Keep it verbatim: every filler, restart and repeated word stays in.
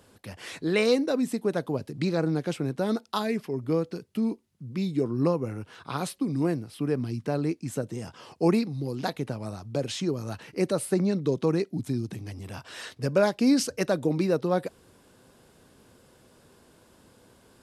Lehen da bizikoetako bat, bigarrena kasuanetan, I forgot to be your lover. Ahaztu nuen zure maitale izatea. Hori moldaketa bada, bersio bada, eta zeinen dotore utzi duten gainera. The Black Keys eta gonbidatuak